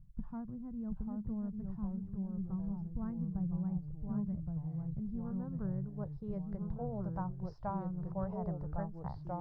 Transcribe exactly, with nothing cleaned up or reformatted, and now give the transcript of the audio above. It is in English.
But hardly had he opened the door of the cottage when he was almost blinded by the light that filled it, and he remembered what he had been told about the star on the forehead of the princess.